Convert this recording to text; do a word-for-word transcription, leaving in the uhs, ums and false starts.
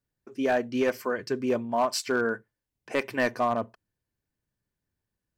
the idea for it to be a monster picnic on a